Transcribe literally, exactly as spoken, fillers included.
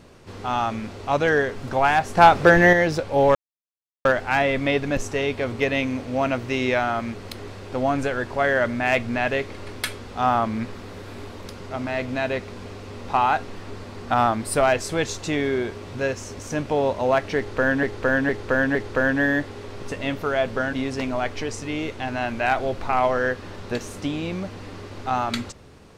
um, other glass top burners, or, or I made the mistake of getting one of the um, the ones that require a magnetic um, a magnetic pot. Um, so I switched to this simple electric burner, burner, burner, burner. It's an infrared burner using electricity, and then that will power the steam um,